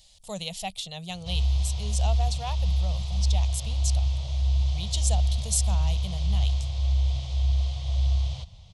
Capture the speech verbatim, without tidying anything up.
for the affection of young ladies is of as rapid growth as Jack's beanstalk, reaches up to the sky in a night,